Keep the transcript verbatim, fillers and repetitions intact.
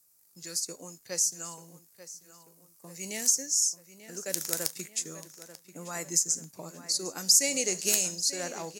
just your own personal conveniences. And look at the broader picture and why this is important. So I'm saying it again so that our